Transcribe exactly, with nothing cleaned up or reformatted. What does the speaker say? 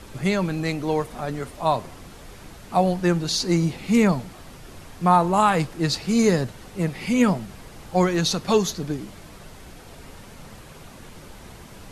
Him and then glorifying your Father. I want them to see Him. My life is hid in Him, or it is supposed to be.